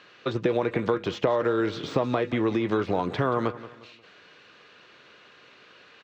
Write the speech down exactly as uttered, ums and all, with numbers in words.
that they want to convert to starters. Some might be relievers long term.